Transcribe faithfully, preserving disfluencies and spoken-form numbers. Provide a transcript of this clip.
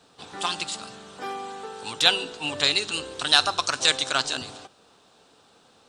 Cantik sekali. Kemudian pemuda ini ternyata pekerja di kerajaan itu.